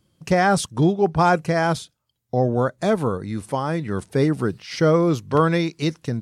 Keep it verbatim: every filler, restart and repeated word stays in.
Podcasts, Google Podcasts, or wherever you find your favorite shows. Bernie, it can